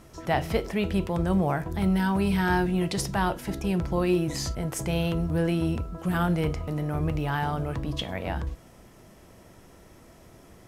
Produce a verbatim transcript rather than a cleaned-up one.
that fit three people, no more. And now we have, you know, just about fifty employees and staying really grounded in the Normandy Isle, North Beach area.